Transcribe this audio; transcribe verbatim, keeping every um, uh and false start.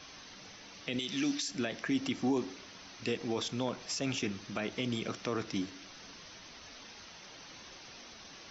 and it looks like creative work that was not sanctioned by any authority.